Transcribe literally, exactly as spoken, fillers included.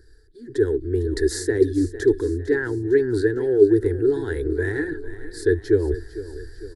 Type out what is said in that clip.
"You don't mean to say you took 'em down, rings and all, with him lying there?" said Joe.